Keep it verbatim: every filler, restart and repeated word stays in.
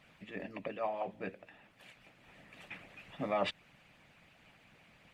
انقلاب و